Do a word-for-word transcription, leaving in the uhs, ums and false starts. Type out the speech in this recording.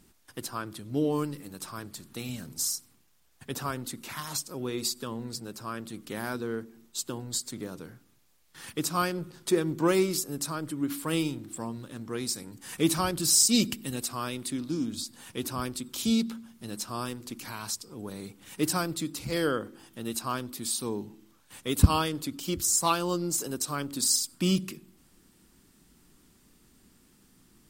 a time to mourn and a time to dance, a time to cast away stones and a time to gather stones together, a time to embrace and a time to refrain from embracing, a time to seek and a time to lose, a time to keep and a time to cast away, a time to tear and a time to sow, a time to keep silence and a time to speak,